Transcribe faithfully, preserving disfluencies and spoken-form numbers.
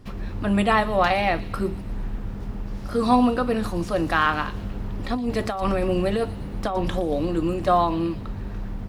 มันไม่ได้ปะวะแอบคือคือห้องมันก็เป็นของส่วนกลางอะถ้ามึงจะจองทำไมมึงไม่เลือกจองโถงหรือมึงจอง